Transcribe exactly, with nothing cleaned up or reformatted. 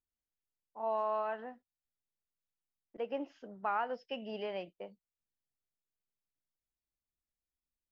और लेकिन स- बाल उसके गीले नहीं थे।